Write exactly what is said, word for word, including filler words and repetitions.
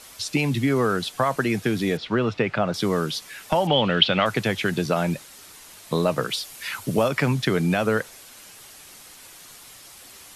esteemed viewers, property enthusiasts, real estate connoisseurs, homeowners, and architecture and design lovers. Welcome to another